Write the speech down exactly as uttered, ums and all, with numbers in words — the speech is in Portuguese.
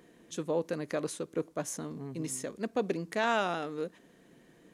De volta naquela sua preocupação uhum. inicial. Não é para brincar...